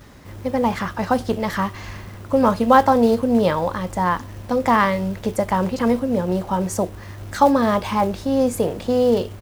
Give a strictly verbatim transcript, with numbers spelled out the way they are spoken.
ไม่เป็นไรค่ะค่อยๆคิดนะคะคุณหมอคิดว่าตอนนี้คุณเหมียวอาจจะต้องการกิจกรรมที่ทำให้คุณเหมียวมีความสุขเข้ามาแทนที่สิ่งที่